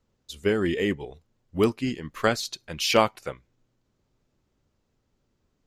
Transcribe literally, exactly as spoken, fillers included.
Very able, Wilkie impressed and shocked them.